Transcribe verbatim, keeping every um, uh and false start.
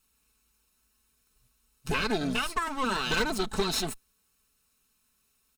That is number one. That is a question.